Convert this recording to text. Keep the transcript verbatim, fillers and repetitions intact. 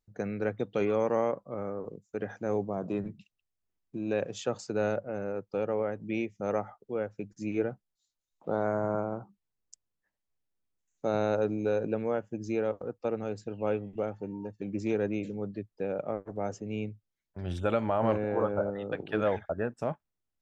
كان راكب طيارة آه، في رحلة، وبعدين ال- الشخص ده آه، الطيارة وقعت بيه، فراح وقع في جزيرة. ف... فلما وقع في جزيرة اضطر إن هو يسرفايف بقى في ال- في الجزيرة دي لمدة آه، أربع سنين. مش ده لما عمل كورة تقريبا آه، كده وحاجات، صح؟